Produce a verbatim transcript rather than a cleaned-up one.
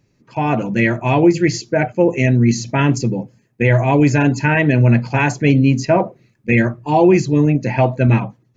coddle. They are always respectful and responsible. They are always on time, and when a classmate needs help, they are always willing to help them out.